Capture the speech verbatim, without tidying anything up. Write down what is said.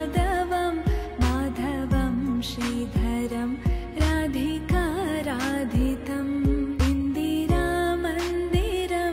माधवं माधवं श्रीधरं Radhika राधितं